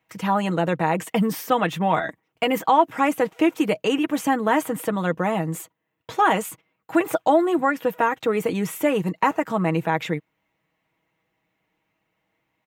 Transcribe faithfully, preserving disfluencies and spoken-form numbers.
Italian leather bags, and so much more. And is all priced at fifty to eighty percent less than similar brands. Plus, Quince only works with factories that use safe and ethical manufacturing.